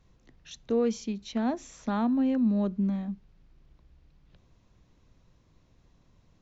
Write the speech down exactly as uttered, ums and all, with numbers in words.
что сейчас самое модное